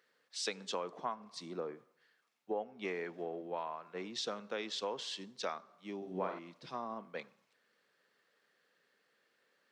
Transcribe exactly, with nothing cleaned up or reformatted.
盛在筐子裏，往耶和華你上帝所選擇要為他名